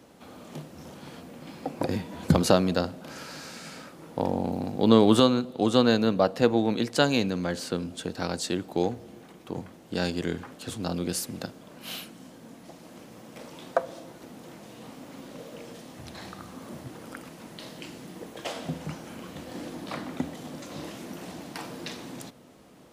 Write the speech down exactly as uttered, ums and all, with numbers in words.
네, 감사합니다. 어, 오늘 오전, 오전에는 마태복음 일 장에 있는 말씀 저희 다 같이 읽고 또 이야기를 계속 나누겠습니다.